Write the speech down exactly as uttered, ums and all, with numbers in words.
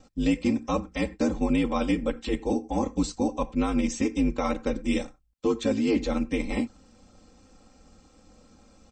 लेकिन अब एक्टर होने वाले बच्चे को और उसको अपनाने से इनकार कर दिया। तो चलिए जानते हैं